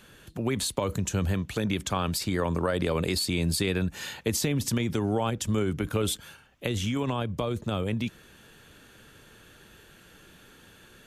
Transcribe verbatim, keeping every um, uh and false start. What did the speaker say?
We've spoken to him plenty of times here on the radio on S E N Z, and it seems to me the right move because, as you and I both know, N D